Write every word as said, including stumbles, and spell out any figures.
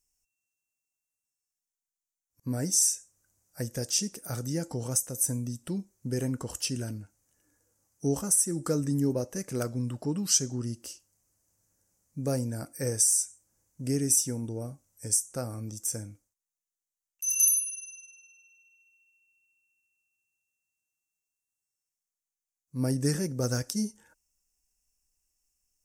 Maiz, aitatxik ardiak orraztatzen ditu beren kortxilan. Horra zeukaldino batek lagunduko du segurik. Baina ez, gereziondoa ez da handitzen. Maiderek badaki